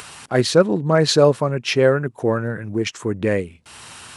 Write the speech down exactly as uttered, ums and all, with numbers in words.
I settled myself on a chair in a corner and wished for day.